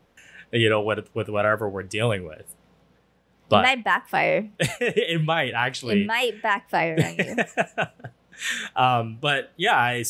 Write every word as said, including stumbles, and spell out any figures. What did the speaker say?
you know, with with whatever we're dealing with. But it might backfire. It might actually. It might backfire on you. um, but yeah, I